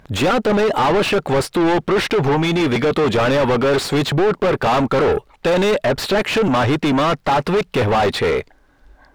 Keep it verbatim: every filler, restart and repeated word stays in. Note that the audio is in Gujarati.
જ્યાં તમે આવશ્યક વસ્તુઓ પૃષ્ઠભૂમિની વિગતો જાણ્યા વગર સ્વિચબોર્ડ પર કામ કરો તેને એબ્સ્ટ્રેક્શન માહિતીમાં તાત્વિક કહેવાય છે.